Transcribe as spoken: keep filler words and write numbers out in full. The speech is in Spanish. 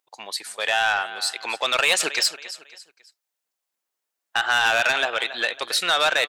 como si fuera, no sé, como cuando rayas el queso. Ajá, agarran las barritas, la- porque es una barra de